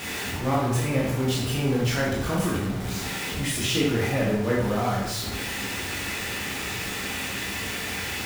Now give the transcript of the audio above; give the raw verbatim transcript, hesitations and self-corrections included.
Robin's aunt, when she came and tried to comfort him, used to shake her head and wipe her eyes.